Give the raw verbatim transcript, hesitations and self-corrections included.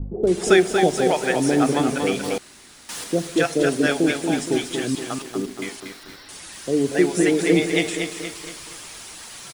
So false prophets among the people, just, just as there will be false teachers among you. They will seek to